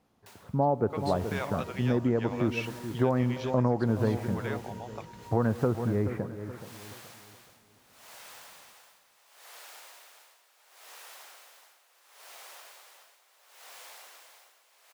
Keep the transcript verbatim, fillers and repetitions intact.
small bits of life insurance. You may be able to join an organization or an association.